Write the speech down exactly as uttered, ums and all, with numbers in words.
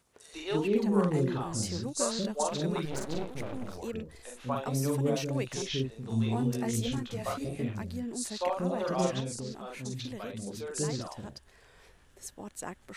Später ein Theologe darüber gemacht, eben aus von den Stoikern. Und als jemand, der viel im agilen Umfeld gearbeitet hat und auch schon viele Retros begleitet hat, das Wort sagt